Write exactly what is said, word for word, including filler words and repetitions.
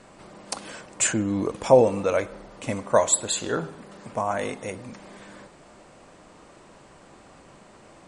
to a poem that I came across this year by a